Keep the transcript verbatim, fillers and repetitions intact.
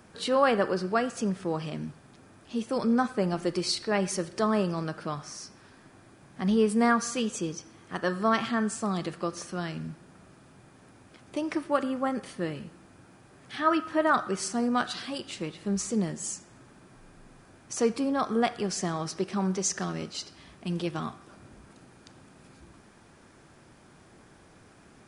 joy that was waiting for him. He thought nothing of the disgrace of dying on the cross, and he is now seated at the right-hand side of God's throne. Think of what he went through, how he put up with so much hatred from sinners. So do not let yourselves become discouraged and give up.